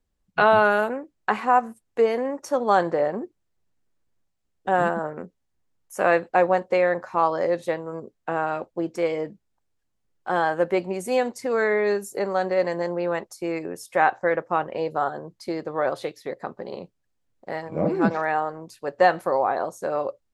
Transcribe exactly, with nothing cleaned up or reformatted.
Um, I have been to London. Mhm. Um, so I I went there in college and uh we did uh the big museum tours in London and then we went to Stratford upon Avon to the Royal Shakespeare Company and we hung Oh, around with them for a while. So